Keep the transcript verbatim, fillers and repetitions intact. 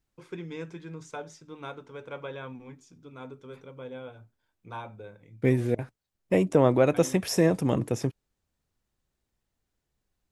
sofrimento de não sabe se do nada tu vai trabalhar muito, se do nada tu vai trabalhar nada. Pois é. Então, É, então, agora tá cem mas por cento, mano. Tá cem por cento.